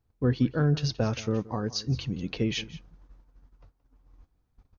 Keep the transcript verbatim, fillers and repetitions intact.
where he earned his Bachelor of Arts in Communication.